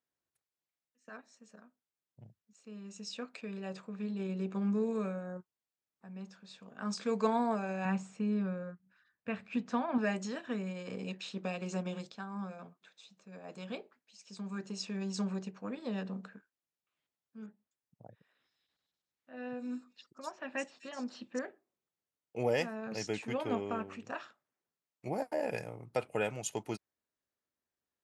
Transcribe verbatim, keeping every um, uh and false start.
C'est ça, c'est ça. Mmh. C'est c'est sûr qu'il a trouvé les les bons mots, heu, à mettre sur un slogan, heu, assez, heu, percutant, on va dire et et puis, bah, les Américains, heu, ont tout de suite, heu, adhéré puisqu'ils ont voté ce ils ont voté pour lui, heu, donc heu, mmh. Ouais. Hem, je commence à fatiguer un petit peu. Ouais, Heu, et si bah, tu veux, écoute, on en reparle plus heu, tard. ouais, heu, pas de problème, on se repose